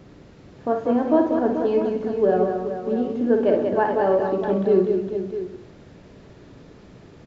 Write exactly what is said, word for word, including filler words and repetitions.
For Singapore to continue to do well, we need to look at what else we can do.